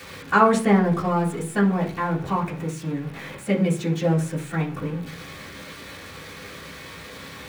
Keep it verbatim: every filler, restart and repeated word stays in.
"Our Santa Claus is somewhat out of pocket this year," said Mister Joseph frankly.